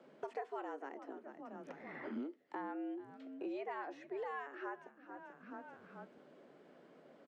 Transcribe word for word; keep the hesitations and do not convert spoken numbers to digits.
Auf der Vorderseite. Mhm. Ähm, jeder Spieler hat, hat, hat, hat